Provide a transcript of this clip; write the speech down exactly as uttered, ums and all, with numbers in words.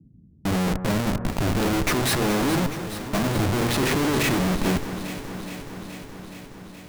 Ben çok severim ama Teferiks'e şöyle bir şey yapayım.